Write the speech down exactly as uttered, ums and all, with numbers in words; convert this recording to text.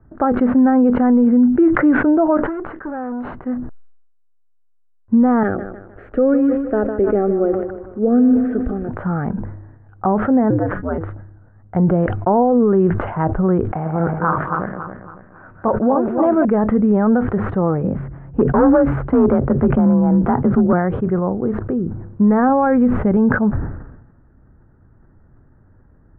bahçesinden geçen nehrin bir kıyısında ortaya çıkıvermişti. Now, stories that began with once upon a time often ended with and they all lived happily ever after. But once never got to the end of the stories. He always stayed at the beginning and that is where he will always be. Now are you sitting com-